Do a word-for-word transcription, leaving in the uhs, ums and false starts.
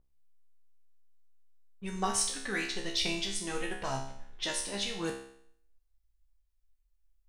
You must agree to the changes noted above, just as you would